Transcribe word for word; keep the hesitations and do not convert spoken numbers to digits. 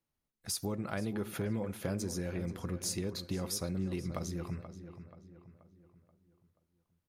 Es wurden einige Filme und Fernsehserien produziert, die auf seinem Leben basieren.